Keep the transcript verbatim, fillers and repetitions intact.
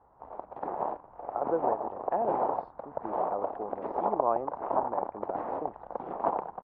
Other resident animals include California sea lions and American black sphinx.